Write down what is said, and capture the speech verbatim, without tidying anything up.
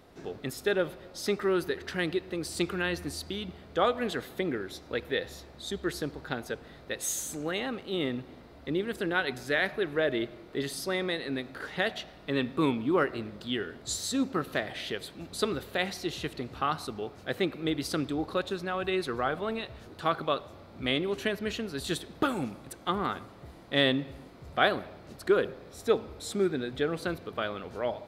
Instead of synchros that try and get things synchronized in speed, dog rings are fingers like this. Super simple concept that slam in, and even if they're not exactly ready, they just slam in and then catch, and then boom, you are in gear. Super fast shifts, some of the fastest shifting possible. I think maybe some dual clutches nowadays are rivaling it. Talk about manual transmissions, it's just boom, it's on. And violent, it's good. Still smooth in a general sense, but violent overall.